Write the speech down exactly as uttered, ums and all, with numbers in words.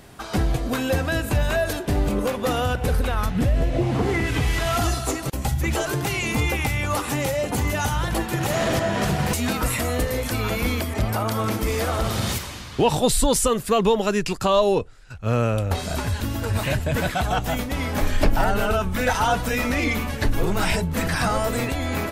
ولا ما زال الغربة تخلع بلادي في قلبي وحياتي عن بلادي بحالي أمامي. وخصوصا في الالبوم غادي تلقاو آه. انا ربي عاطيني وما حدك حاضرني.